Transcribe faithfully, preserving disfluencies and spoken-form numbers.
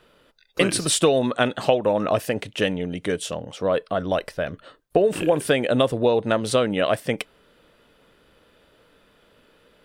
Please. Into the Storm and Hold On, I think, are genuinely good songs, right? I like them. Born for yeah. One Thing, Another World, and Amazonia, I think